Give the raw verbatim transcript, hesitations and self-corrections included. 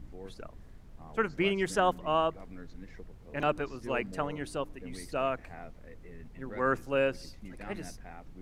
yourself. Uh, sort of beating yourself up, and up it was like telling yourself that you suck, you're worthless. Like, I just,